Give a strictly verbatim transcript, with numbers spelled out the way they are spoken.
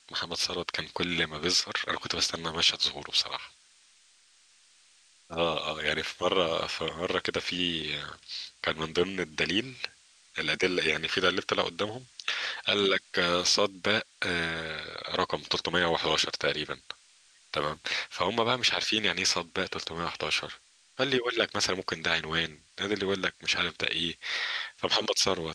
محمد ثروت كان كل ما بيظهر انا كنت بستنى مشهد ظهوره بصراحه. اه اه يعني في مره في مره كده في كان من ضمن الدليل الادله، يعني في دليل طلع قدامهم، قال لك آه، صاد باء آه، رقم ثلاثمية وحداشر تقريبا. تمام. فهم بقى مش عارفين يعني ايه صاد باء ثلاثمية وحداشر. فاللي يقول لك مثلا ممكن ده عنوان، ده اللي يقول لك مش عارف ده ايه. فمحمد ثروت